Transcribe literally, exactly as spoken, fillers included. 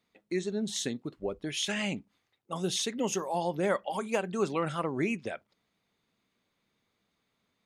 Is it in sync with what they're saying? Now, the signals are all there. All you got to do is learn how to read them.